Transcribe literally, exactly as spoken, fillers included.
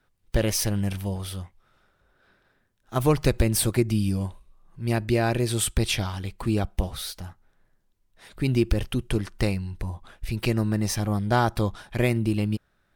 per essere nervoso. A volte penso che Dio mi abbia reso speciale qui apposta. Quindi per tutto il tempo, finché non me ne sarò andato, rendi le mie